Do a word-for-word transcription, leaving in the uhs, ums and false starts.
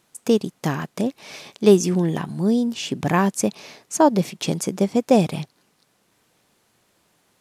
sterilitate, leziuni la mâini și brațe sau deficiențe de vedere.